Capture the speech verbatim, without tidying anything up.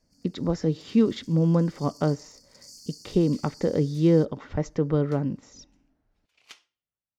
It was a huge moment for us. It came after a year of festival runs.